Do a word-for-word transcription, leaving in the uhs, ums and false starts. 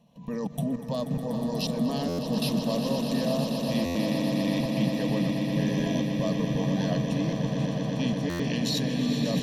preocupa por los demás, por su parroquia y, y que bueno, que es párroco de aquí y que es el